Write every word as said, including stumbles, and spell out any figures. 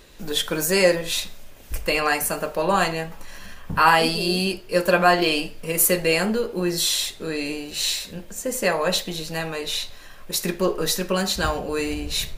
dos cruzeiros que tem lá em Santa Polônia. Aí eu trabalhei recebendo os, os não sei se é hóspedes, né, mas os, tripu, os tripulantes não, os